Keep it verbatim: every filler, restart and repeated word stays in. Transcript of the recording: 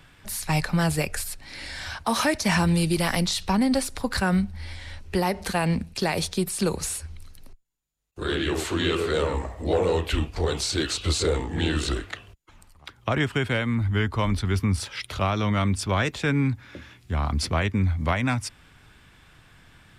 zwei Komma sechs. Auch heute haben wir wieder ein spannendes Programm. Bleibt dran, gleich geht's los. Radio Free F M hundertzwei Komma sechs Prozent Music. Radio Free F M, willkommen zur Wissensstrahlung am zweiten, ja am zweiten Weihnachts